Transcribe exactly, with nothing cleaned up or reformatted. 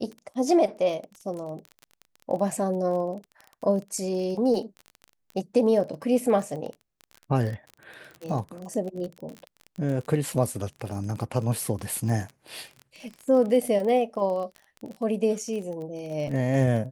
い初めてそのおばさんのお家に行ってみようと、クリスマスに、はい。あ、えーと遊びに行こうと。えークリスマスだったらなんか楽しそうですね。そうですよね。こう、ホリデーシーズンで、ええ